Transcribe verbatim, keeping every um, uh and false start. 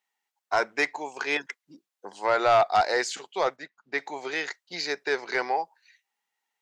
à découvrir, qui- voilà, à- et surtout à déc- découvrir qui j'étais vraiment